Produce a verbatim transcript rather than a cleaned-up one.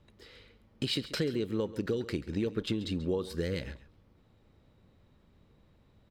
He should clearly have lobbed the goalkeeper. The opportunity was there.